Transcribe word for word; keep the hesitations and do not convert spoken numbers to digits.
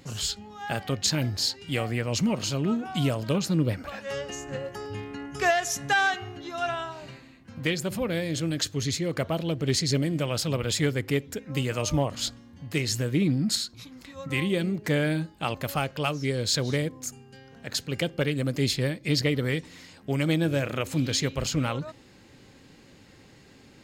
a Tots Sants i el Dia dels Morts, l'u i el dos de novembre. Des de fora és una exposició que parla precisament de la celebració d'aquest Dia dels Morts. Des de dins, diríem que el que fa Clàudia Sauret, explicat per ella mateixa, és gairebé una mena de refundació personal